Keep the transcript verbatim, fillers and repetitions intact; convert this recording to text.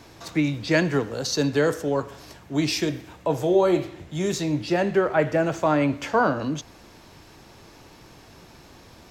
to be genderless, and therefore we should avoid using gender-identifying terms